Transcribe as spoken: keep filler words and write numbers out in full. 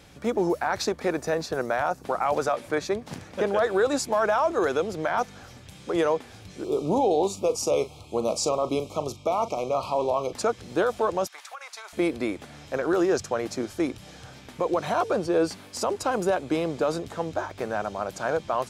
People who actually paid attention in math, where I was out fishing, can write really smart algorithms, math, you know, rules that say, when that sonar beam comes back, I know how long it took, therefore it must be twenty-two feet deep. And it really is twenty-two feet. But what happens is, sometimes that beam doesn't come back in that amount of time, it bounces